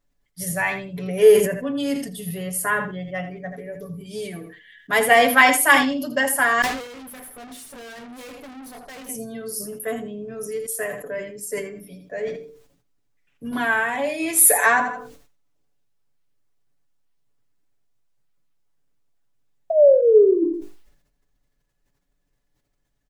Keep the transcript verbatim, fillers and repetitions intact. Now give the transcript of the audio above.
design inglês, é bonito de ver, sabe? Ele ali na beira do rio. Mas aí vai saindo dessa área e vai ficando estranho, e aí tem uns hotéisinhos, inferninhos e etcétera. E você evita aí. Mas a